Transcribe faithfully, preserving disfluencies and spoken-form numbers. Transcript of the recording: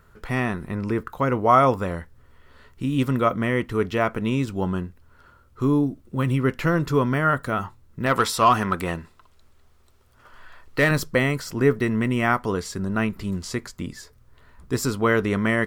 Japan and lived quite a while there. He even got married to a Japanese woman who, when he returned to America, never saw him again. Dennis Banks lived in Minneapolis in the nineteen sixties. This is where the American